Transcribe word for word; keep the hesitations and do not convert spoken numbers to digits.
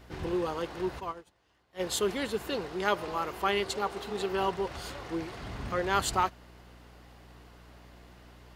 blue. I like blue cars. And so here's the thing. We have a lot of financing opportunities available. We are now stocked